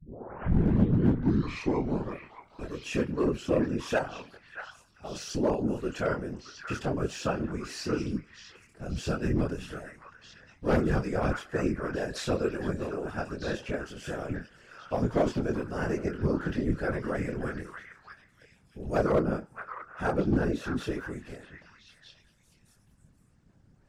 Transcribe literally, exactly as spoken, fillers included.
grew slower, like a chipmunk slowly south. How slow will determine just how much sun we see come Sunday Mother's Day. Right now the odds favor that southern New England will have the best chance of sun. All across the mid-Atlantic it will continue kind of gray and windy. Whether or not, have a nice and safe weekend.